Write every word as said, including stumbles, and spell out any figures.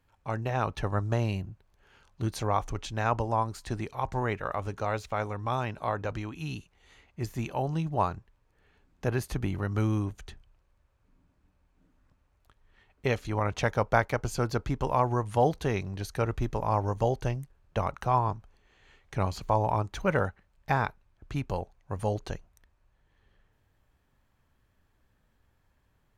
are now to remain. Lutzeroth, which now belongs to the operator of the Garzweiler mine, R W E, is the only one that is to be removed. If you want to check out back episodes of People Are Revolting, just go to people are revolting dot com. You can also follow on Twitter at People Revolting.